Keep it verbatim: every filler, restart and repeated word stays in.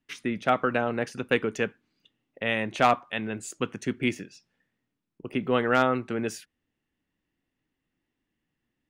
the chopper down next to the Phaco tip and chop and then split the two pieces. We'll keep going around doing this